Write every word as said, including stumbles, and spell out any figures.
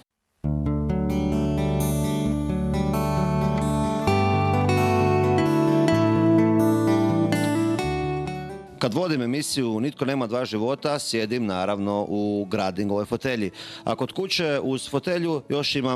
Kad vodim emisiju Nitko nema dva života, sjedim naravno u Gradingovoj fotelji. A kod kuće uz fotelju još imam